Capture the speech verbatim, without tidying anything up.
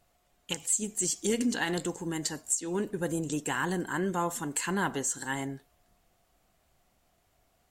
Er zieht sich irgendeine Dokumentation über den legalen Anbau von Cannabis rein.